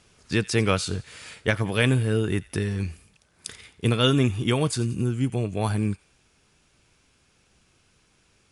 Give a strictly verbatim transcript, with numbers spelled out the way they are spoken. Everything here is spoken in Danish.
Jeg tænker også, Jakob Renne havde et, øh, en redning i overtiden nede i Viborg, hvor han